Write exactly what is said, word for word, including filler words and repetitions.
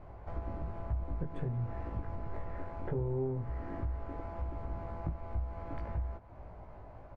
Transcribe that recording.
अच्छा जी, तो